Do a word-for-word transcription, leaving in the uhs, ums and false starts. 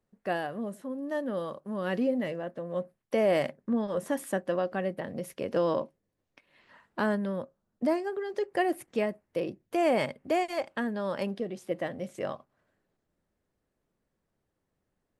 かもうそんなのもうありえないわと思って、もうさっさと別れたんですけど、あの、大学の時から付き合っていて、で、あの、遠距離してたんですよ。